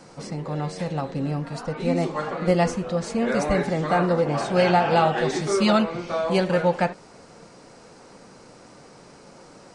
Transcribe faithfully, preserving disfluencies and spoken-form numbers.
En conocer la opinión que usted tiene de la situación que está enfrentando Venezuela, la oposición y el revocatorio.